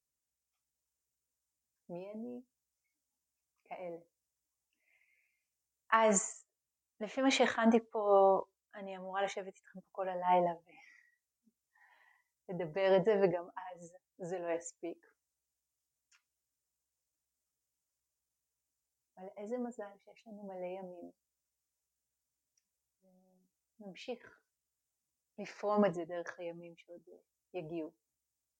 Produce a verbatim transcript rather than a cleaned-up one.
מי אני? כאלה. אז לפי מה שהכנתי פה, אני אמורה לשבת איתכם פה כל הלילה ולדבר את זה, וגם אז זה לא יספיק. אבל איזה מזל שיש לנו מלא ימים. נמשיך לפרום את זה דרך הימים שעוד יגיעו.